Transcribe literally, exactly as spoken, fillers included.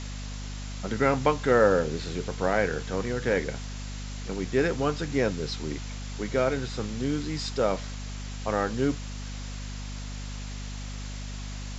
Underground Bunker. This is your proprietor, Tony Ortega. And we did it once again this week. We got into some newsy stuff on our new